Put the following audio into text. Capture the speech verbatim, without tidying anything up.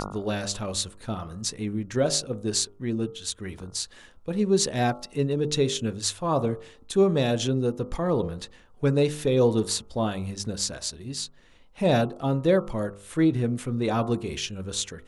the last House of Commons a redress of this religious grievance, but he was apt, in imitation of his father, to imagine that the Parliament, when they failed of supplying his necessities, had, on their part, freed him from the obligation of a strict